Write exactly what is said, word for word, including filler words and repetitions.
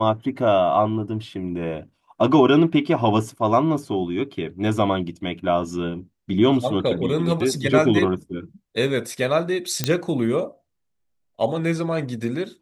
Afrika, anladım şimdi. Aga oranın peki havası falan nasıl oluyor ki? Ne zaman gitmek lazım? Biliyor musun o Kanka tür oranın bilgileri? havası Sıcak olur genelde orası. evet genelde hep sıcak oluyor ama ne zaman gidilir?